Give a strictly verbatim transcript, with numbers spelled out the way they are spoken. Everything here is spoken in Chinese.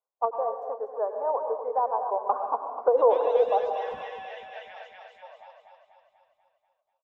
哦，对，是是是，因为我是居家办公嘛，所以我可以把。